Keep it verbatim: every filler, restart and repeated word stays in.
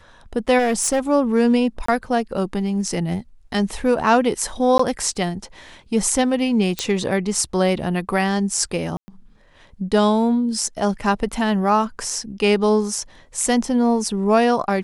but there are several roomy, park-like openings in it, and throughout its whole extent, Yosemite natures are displayed on a grand scale. Domes, El Capitan rocks, gables, sentinels, royal arches,